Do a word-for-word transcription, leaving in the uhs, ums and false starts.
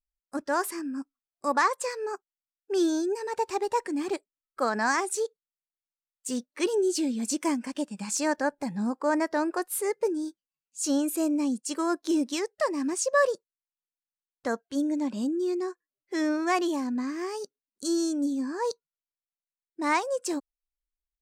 お父さんもおばあちゃんもみんなまた食べたくなるこの味。じっくりにじゅうよじかんかけて出汁を取った濃厚な豚骨スープに新鮮なイチゴをギュギュッと生搾り。トッピングの練乳のふんわり甘いいい匂い。毎日